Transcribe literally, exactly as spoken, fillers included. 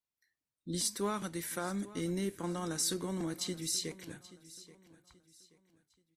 L'histoire des femmes est née pendant la seconde moitié du siècle.